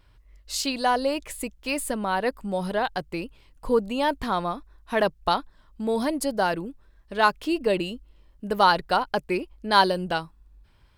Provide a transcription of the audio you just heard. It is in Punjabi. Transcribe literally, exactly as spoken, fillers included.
ਸ਼ਿਲਾਲੇਖ ਸਿੱਕੇ ਸਮਾਰਕ ਮੋਹਰਾਂ ਅਤੇ ਖੋਦੀਆਂ ਥਾਵਾਂ ਹੜੱਪਾ, ਮੋਹਨਜੋਦਾੜੋ, ਰਾਖੀਗੜ੍ਹੀ, ਦਵਾਰਕਾ ਅਤੇ ਨਾਲੰਦਾ